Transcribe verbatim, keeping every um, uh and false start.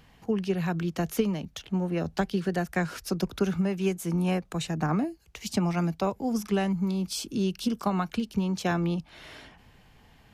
ulgi rehabilitacyjnej, czyli mówię o takich wydatkach, co do których my wiedzy nie posiadamy. Oczywiście możemy to uwzględnić i kilkoma kliknięciami